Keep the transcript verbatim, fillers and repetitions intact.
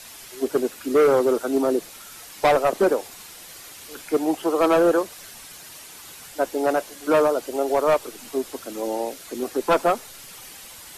pues el esquileo de los animales valga cero, pues que muchos ganaderos la tengan acumulada, la tengan guardada, porque es un producto que no, que no se pasa,